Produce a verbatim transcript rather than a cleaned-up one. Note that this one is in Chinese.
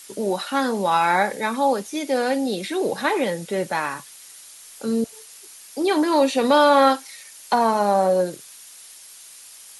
武汉玩儿，然后我记得你是武汉人，对吧？嗯，你有没有什么，呃